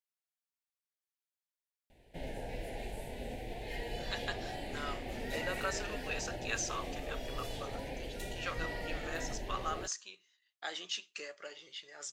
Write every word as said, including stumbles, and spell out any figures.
Não, ainda trazendo com isso aqui é só o que minha prima fala, né? A gente tem que jogar diversas palavras que a gente quer pra gente, né? Às